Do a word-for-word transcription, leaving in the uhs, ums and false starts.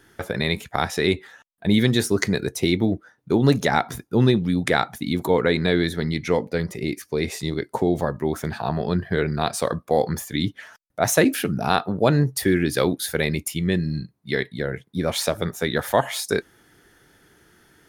with it in any capacity. And even just looking at the table, the only gap, the only real gap that you've got right now is when you drop down to eighth place and you've got Cole, Arbroath and Hamilton who are in that sort of bottom three. But aside from that, one, two results for any team in you're, you're either seventh or you're first. It,